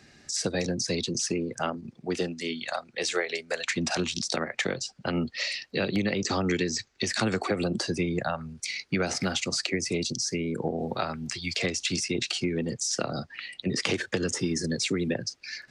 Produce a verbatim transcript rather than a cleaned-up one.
surveillance agency um, within the um, Israeli Military Intelligence Directorate. And uh, Unit eight hundred is, is kind of equivalent to the um, U S National Security Agency or um, the U K's G C H Q in its, uh, in its capabilities and its remit.